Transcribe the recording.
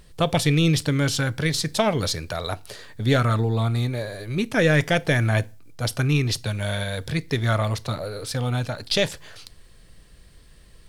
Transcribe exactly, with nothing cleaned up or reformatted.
Tapasi Niinistö myös prinssi Charlesin tällä vierailulla, niin mitä jäi käteen näitä tästä Niinistön brittivierailusta? Siellä on näitä Jeff